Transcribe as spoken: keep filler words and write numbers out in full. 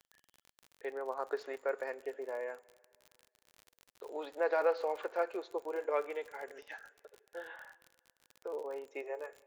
फिर मैं वहाँ पे स्लीपर पहन के फिर आया, तो वो इतना ज़्यादा सॉफ्ट था कि उसको पूरे डॉगी ने काट दिया। तो वही चीज़ है ना।